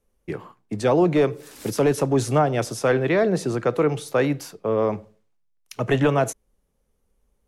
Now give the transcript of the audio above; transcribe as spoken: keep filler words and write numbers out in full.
Идеология представляет собой знание о социальной реальности, за которым стоит э, определенная оценка.